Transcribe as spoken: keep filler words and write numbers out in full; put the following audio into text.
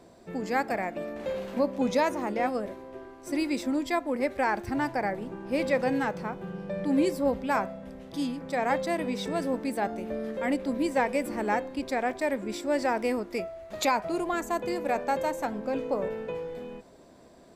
पूजा करावी व पूजा झाल्यावर श्री विष्णूच्या पुढे प्रार्थना करावी, हे जगन्नाथा, तुम्ही झोपलात की चराचर विश्व झोपी जाते आणि तुम्ही जागे झालात की चराचर विश्व जागे होते। चातुर्मासातील व्रताचा संकल्प